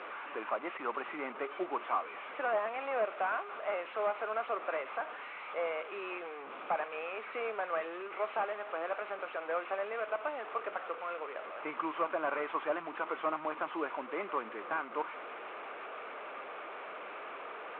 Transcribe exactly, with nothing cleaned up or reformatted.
del fallecido presidente Hugo Chávez. Si lo dejan en libertad, eso va a ser una sorpresa. Eh, y para mí, si Manuel Rosales, después de la presentación de hoy, sale en libertad, pues es porque pactó con el gobierno. Incluso hasta en las redes sociales muchas personas muestran su descontento. Entre tanto,